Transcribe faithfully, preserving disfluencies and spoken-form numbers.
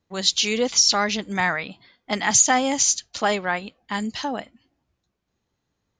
was Judith Sargent Murray, an essayist, playwright, and poet.